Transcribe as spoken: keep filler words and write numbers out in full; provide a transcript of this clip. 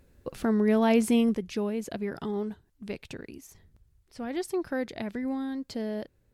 from realizing the joys of your own victories. So I just encourage everyone to